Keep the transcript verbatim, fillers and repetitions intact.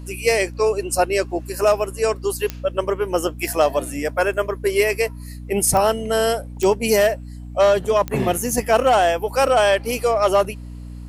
है। एक तो इंसानी हकूक की खिलाफ वर्जी है और दूसरे नंबर पे मजहब की खिलाफ वर्जी है। पहले नंबर पे ये है कि इंसान जो भी है जो अपनी मर्जी से कर रहा है वो कर रहा है, ठीक है, आज़ादी